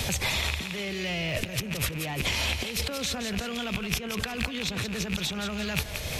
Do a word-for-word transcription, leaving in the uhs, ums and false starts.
del eh, recinto ferial. Estos alertaron a la policía local, cuyos agentes se personaron en la